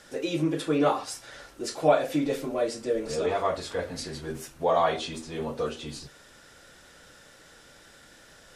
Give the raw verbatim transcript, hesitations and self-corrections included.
Even between us, there's quite a few different ways of doing yeah, stuff. We have our discrepancies with what I choose to do and what Dodge chooses to do.